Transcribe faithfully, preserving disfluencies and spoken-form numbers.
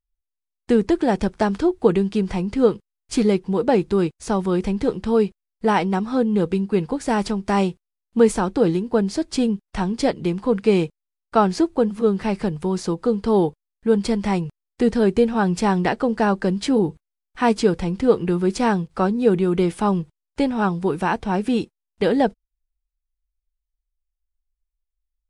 Từ tức là thập tam thúc của đương kim thánh thượng, chỉ lệch mỗi bảy tuổi so với thánh thượng thôi, lại nắm hơn nửa binh quyền quốc gia trong tay, mười sáu tuổi lĩnh quân xuất chinh, thắng trận đếm khôn kể, còn giúp quân vương khai khẩn vô số cương thổ, luôn chân thành. Từ thời tiên hoàng chàng đã công cao cấn chủ, hai triều thánh thượng đối với chàng có nhiều điều đề phòng, tiên hoàng vội vã thoái vị, đỡ lập